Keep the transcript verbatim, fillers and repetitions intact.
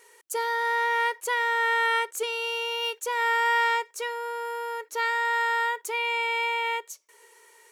cha cha chi cha chu cha te